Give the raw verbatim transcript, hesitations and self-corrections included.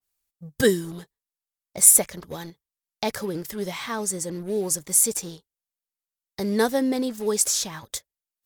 Boom! A second one, echoing through the houses and walls of the city. Another many-voiced shout.